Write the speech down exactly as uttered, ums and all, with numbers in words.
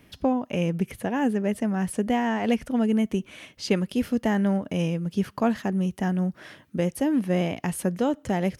פה בקצרה, זה בעצם השדה האלקטרומגנטי שמקיף אותנו, מקיף כל אחד מאיתנו בעצם, והשדות האלקטרומגנטיים